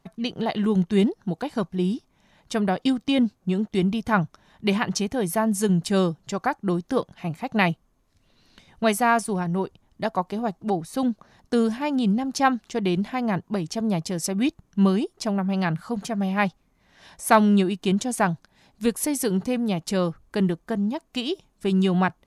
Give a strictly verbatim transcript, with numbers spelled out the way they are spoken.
định lại luồng tuyến một cách hợp lý, trong đó ưu tiên những tuyến đi thẳng để hạn chế thời gian dừng chờ cho các đối tượng hành khách này. Ngoài ra, dù Hà Nội đã có kế hoạch bổ sung từ hai nghìn năm trăm cho đến hai nghìn bảy trăm nhà chờ xe buýt mới trong năm hai nghìn không trăm hai mươi hai. Song nhiều ý kiến cho rằng việc xây dựng thêm nhà chờ cần được cân nhắc kỹ về nhiều mặt